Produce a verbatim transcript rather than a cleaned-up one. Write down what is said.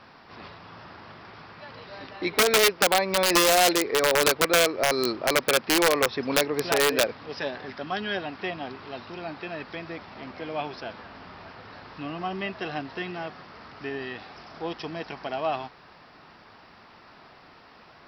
¿Y cuál es el tamaño ideal eh, o de acuerdo al, al, al operativo o los simulacros que claro, se deben dar? O sea, el tamaño de la antena, la altura de la antena depende en qué lo vas a usar. Normalmente las antenas de ocho metros para abajo